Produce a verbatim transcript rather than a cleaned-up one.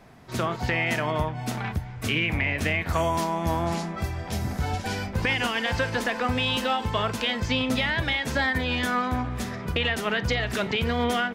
Son cero y me dejó. Pero la suerte está conmigo porque el sim ya me salió y las borracheras continúan.